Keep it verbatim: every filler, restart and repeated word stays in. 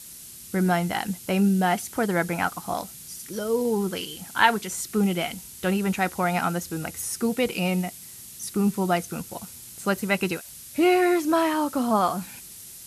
Remind them they must pour the rubbing alcohol slowly. I would just spoon it in. Don't even try pouring it on the spoon. Like, scoop it in spoonful by spoonful. So let's see if I can do it. Here's my alcohol.